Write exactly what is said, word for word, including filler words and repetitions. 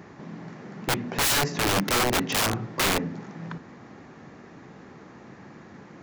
He plans to retain the jump plan.